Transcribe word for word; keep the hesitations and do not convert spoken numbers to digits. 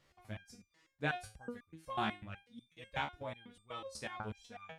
offense, and that's perfectly fine. Like, at that point, it was well established that